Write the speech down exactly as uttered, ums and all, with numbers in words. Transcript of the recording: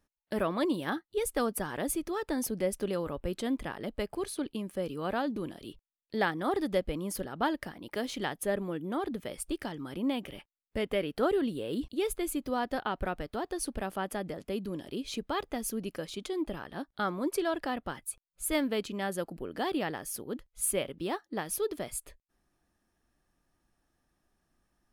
România este o țară situată în sud-estul Europei Centrale, pe cursul inferior al Dunării, la nord de peninsula balcanică și la țărmul nord-vestic al Mării Negre. Pe teritoriul ei este situată aproape toată suprafața deltei Dunării și partea sudică și centrală a munților Carpați. Se învecinează cu Bulgaria la sud, Serbia la sud-vest.